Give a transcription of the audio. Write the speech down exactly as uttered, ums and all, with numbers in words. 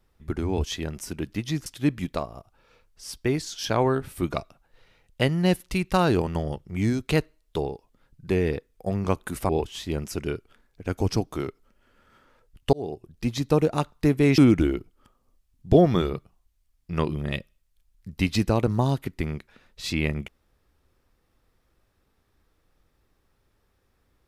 ブルーを支援するディジストリビューター、スペースシャワーフが エヌエフティー 対応のミューケットで音楽ファンを支援するレコチョクとデジタルアクティベーションツールボムの上デジタルマーケティング支援